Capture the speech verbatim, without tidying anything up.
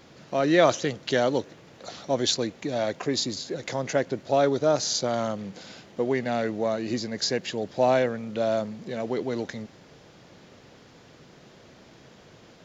Oh yeah, I think uh, look, obviously uh, Chris is a contracted player with us, um, but we know uh, he's an exceptional player, and um, you know we're, we're looking.